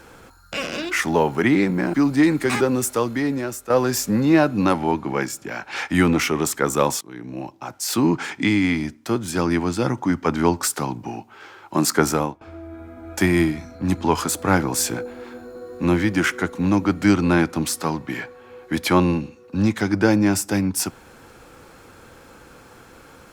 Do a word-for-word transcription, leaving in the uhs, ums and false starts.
Шло время, был день, когда на столбе не осталось ни одного гвоздя. Юноша рассказал своему отцу, и тот взял его за руку и подвел к столбу. Он сказал: «Ты неплохо справился, но видишь, как много дыр на этом столбе, ведь он никогда не останется